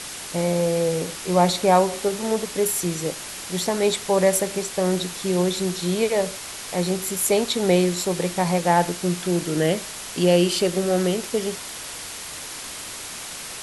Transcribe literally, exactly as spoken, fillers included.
É, eu acho que é algo que todo mundo precisa, justamente por essa questão de que hoje em dia a gente se sente meio sobrecarregado com tudo, né? E aí chega um momento que a gente